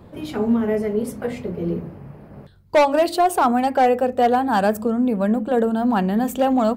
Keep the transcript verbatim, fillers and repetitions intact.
ती शाहू महाराजांनी स्पष्ट केली। काँग्रेसच्या सामान्य कार्यकर्त्याला नाराज करून निवडणूक लढवणं मान्य नसल्यामुळे